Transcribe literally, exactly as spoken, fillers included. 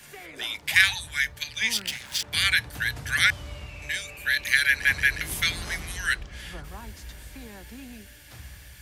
The Callaway police chief spotted Crit drive. Knew Crit had an, an, an, a felony warrant. The right to fear thee.